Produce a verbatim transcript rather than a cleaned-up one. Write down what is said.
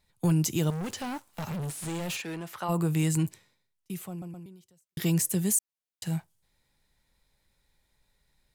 Und ihre Mutter war eine sehr schöne Frau gewesen, die von mir nicht das geringste Wissen hatte.